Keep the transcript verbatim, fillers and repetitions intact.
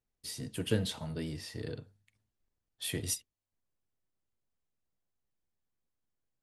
些就正常的一些学习。